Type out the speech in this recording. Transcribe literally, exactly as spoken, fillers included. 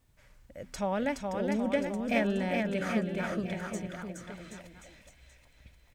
talet, talet ordet eller det sjunde ordet.